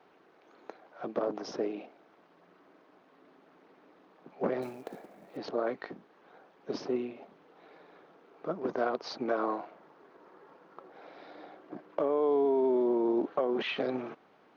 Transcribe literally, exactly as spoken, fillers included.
above the sea. Wind is like the sea, but without smell. Oh, ocean,